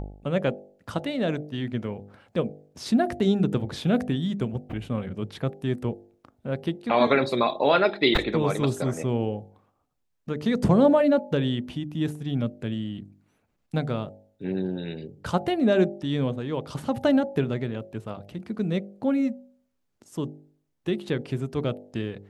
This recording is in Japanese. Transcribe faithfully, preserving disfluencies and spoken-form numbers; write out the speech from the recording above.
まあ、なんか糧になるって言うけど、でもしなくていいんだったら僕しなくていいと思ってる人なのよ、どっちかっていうと。だから結局、あ、わかります。まあ、追わなくていいだけどもありますからね。そうそうそう。だから結局トラウマになったり、ピーティーエスディー になったり、なんか、うん。糧になるっていうのはさ、要はかさぶたになってるだけであってさ、結局根っこにそうできちゃう傷とかって、